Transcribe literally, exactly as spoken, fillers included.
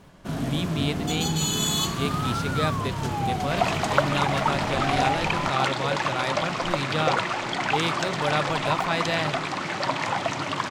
मी मेद नेईं ही जे किश गै हफ्ते तुप्पने पर इन्ना मता चलने आह्‌ला इक कारोबार कराए पर थ्होई जाऽ। एह् इक बड़ा बड्डा फायदा ऐ।